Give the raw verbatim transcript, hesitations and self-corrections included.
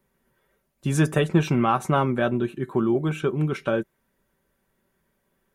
Diese technischen Maßnahmen werden durch ökologische Umgestaltung